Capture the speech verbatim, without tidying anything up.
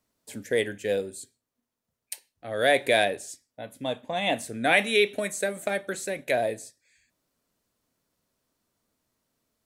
It's from Trader Joe's. All right, guys. That's my plan. So ninety-eight point seven five percent, guys.